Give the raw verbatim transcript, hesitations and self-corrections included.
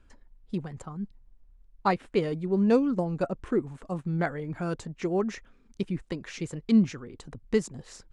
he went on. "I fear you will no longer approve of marrying her to George, if you think she's an injury to the business."